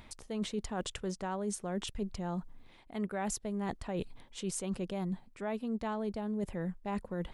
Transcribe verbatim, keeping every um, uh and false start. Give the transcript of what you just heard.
The thing she touched was Dolly's large pigtail, and grasping that tight, she sank again, dragging Dolly down with her, backward.